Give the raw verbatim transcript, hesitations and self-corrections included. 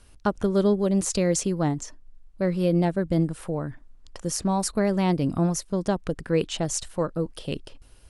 Up the little wooden stairs he went, where he had never been before, to the small square landing almost filled up with the great chest for oat cake.